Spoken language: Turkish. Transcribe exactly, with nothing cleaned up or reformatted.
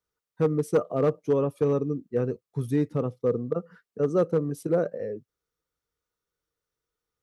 Hem mesela Arap coğrafyalarının yani kuzey taraflarında ya zaten mesela e,